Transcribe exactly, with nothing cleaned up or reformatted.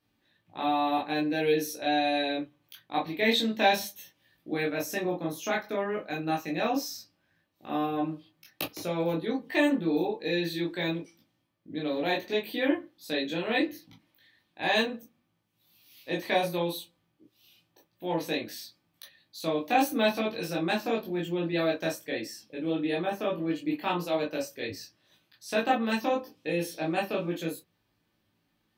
uh, and there is an application test with a single constructor and nothing else. Um, so what you can do is you can, you know, right click here, say generate, and it has those four things. So test method is a method which will be our test case. It will be a method which becomes our test case. Setup method is a method which is